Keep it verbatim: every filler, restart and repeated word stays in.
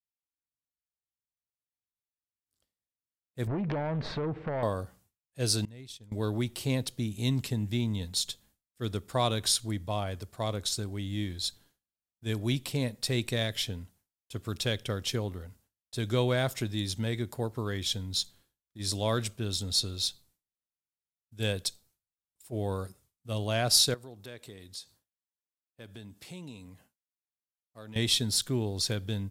Have we gone so far as a nation where we can't be inconvenienced for the products we buy, the products that we use, that we can't take action to protect our children, to go after these mega corporations, these large businesses that for the last several decades have been pinging our nation's schools, have been